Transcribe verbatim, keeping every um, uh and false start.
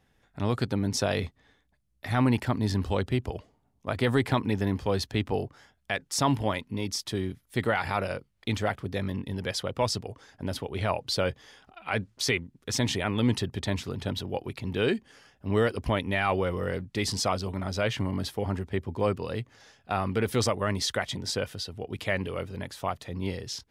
And I look at them and say, how many companies employ people? Like every company that employs people at some point needs to figure out how to interact with them in, in the best way possible. And that's what we help. So I see essentially unlimited potential in terms of what we can do. And we're at the point now where we're a decent-sized organisation. We're almost four hundred people globally. Um, but it feels like we're only scratching the surface of what we can do over the next five, ten years.